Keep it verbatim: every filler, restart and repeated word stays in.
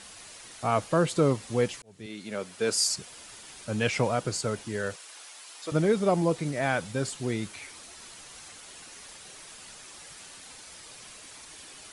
Uh, first of which will be, you know, this initial episode here. So the news that I'm looking at this week